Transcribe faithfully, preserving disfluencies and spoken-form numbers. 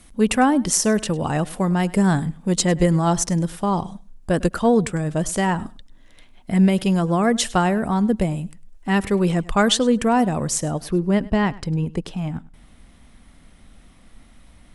We tried to search a while for my gun, which had been lost in the fall, but the cold drove us out. And making a large fire on the bank, after we had partially dried ourselves, we went back to meet the camp.